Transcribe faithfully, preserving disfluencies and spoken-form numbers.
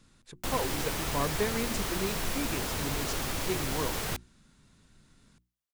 Suppose that the barbarians of the Nate Pagans in the midst of the pagan world